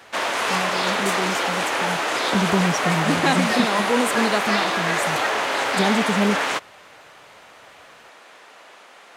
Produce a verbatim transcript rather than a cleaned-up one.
In die Bonusrunde zu kommen. In die Bonusrunde. Genau, Bonusrunde darf man ja auch genießen. Sie haben sich das ja nicht